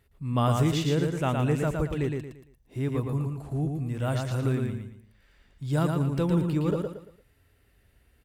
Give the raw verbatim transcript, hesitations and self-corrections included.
माझे शेअर चांगले सापडलेत हे बघून खूप निराश झालोय मी. या गुंतवणुकीवर